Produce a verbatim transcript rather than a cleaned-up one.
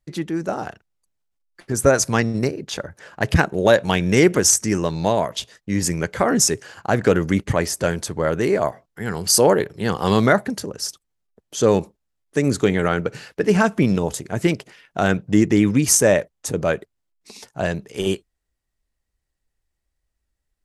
did you do that? Because that's my nature. I can't let my neighbors steal a march using the currency. I've got to reprice down to where they are. You know, I'm sorry. You know, I'm a mercantilist. So things going around, but but they have been naughty. I think um, they they reset to about um, eight.